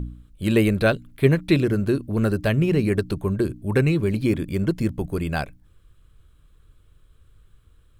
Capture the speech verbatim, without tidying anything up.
இல்லையென்றால் கிணற்றிலிருந்து உனது தண்ணீரை எடுத்துக் கொண்டு உடனே வெளியேறு என்று தீர்ப்புக் கூறினார்.